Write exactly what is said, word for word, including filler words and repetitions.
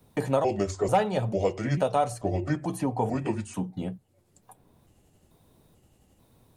народних сказаннях богатирі татарського типу цілковито відсутні.